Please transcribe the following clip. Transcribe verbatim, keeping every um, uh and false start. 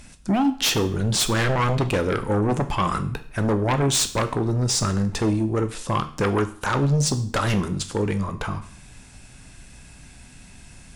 Three children swam on together over the pond, and the waters sparkled in the sun until you would have thought there were thousands of diamonds floating on top.